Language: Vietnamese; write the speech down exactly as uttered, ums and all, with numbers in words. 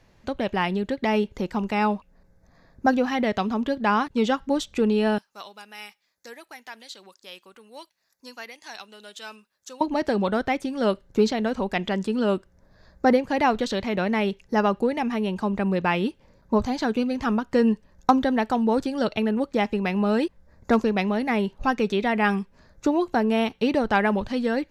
Tốt đẹp lại như trước đây thì không cao. Mặc dù hai đời tổng thống trước đó như George Bush Junior và Obama đều rất quan tâm đến sự quật dậy của Trung Quốc, nhưng phải đến thời ông Donald Trump, Trung Quốc mới từ một đối tác chiến lược chuyển sang đối thủ cạnh tranh chiến lược. Và điểm khởi đầu cho sự thay đổi này là vào cuối năm hai không một bảy, một tháng sau chuyến viếng thăm Bắc Kinh, ông Trump đã công bố chiến lược an ninh quốc gia phiên bản mới. Trong phiên bản mới này, Hoa Kỳ chỉ ra rằng Trung Quốc và Nga ý đồ tạo ra một thế giới